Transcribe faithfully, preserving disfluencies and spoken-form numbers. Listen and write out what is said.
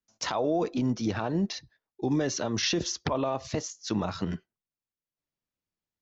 Tau in die Hand, um es am Schiffspoller festzumachen.